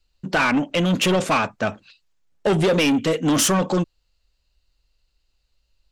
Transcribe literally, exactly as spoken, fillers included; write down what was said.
lontano e non ce l'ho fatta. Ovviamente non sono contento